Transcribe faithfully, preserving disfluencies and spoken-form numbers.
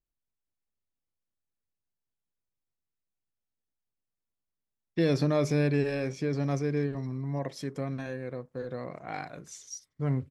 Sí, es una serie, sí es una serie de un humorcito negro, pero ah, es un